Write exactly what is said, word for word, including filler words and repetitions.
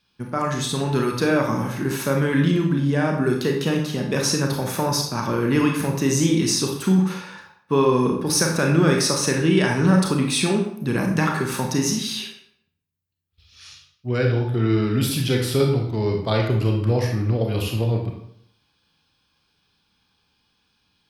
Je parle justement de l'auteur, le fameux, l'inoubliable, quelqu'un qui a bercé notre enfance par euh, l'heroic fantasy et surtout, pour, pour certains de nous avec sorcellerie, à l'introduction de la dark fantasy. Ouais, donc euh, le style Jackson, donc euh, pareil comme Zone Blanche, le nom revient souvent dans le